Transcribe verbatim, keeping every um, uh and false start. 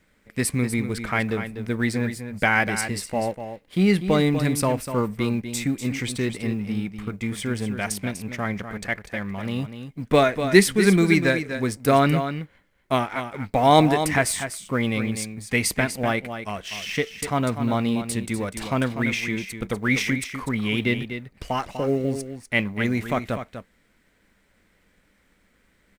this movie was kind of the reason it's bad is his fault. He has blamed himself for being too interested in the producer's investment and trying to protect their money. But this was a movie that was done, uh, bombed at test screenings. They spent like a shit ton of money to do a ton of reshoots, but the reshoots created plot holes and really fucked up